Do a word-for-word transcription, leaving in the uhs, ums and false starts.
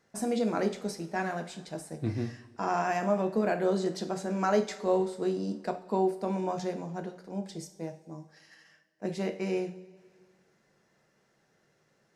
se mi, že maličko svítá na lepší časy. Mm-hmm. A já mám velkou radost, že třeba jsem maličkou svojí kapkou v tom moři mohla do, k tomu přispět. No. Takže i